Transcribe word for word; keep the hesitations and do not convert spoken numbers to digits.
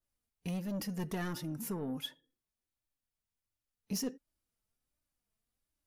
even to the doubting thought, is it